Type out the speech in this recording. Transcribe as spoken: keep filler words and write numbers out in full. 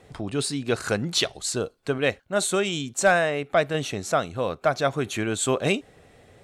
普就是一个狠角色，对不对？那所以在拜登选上以后，大家会觉得说，哎，